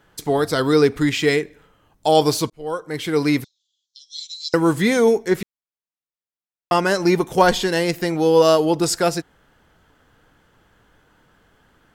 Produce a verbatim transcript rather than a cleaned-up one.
Sports. I really appreciate all the support. Make sure to leave a review if you comment, leave a question, anything. We'll uh, we'll discuss it.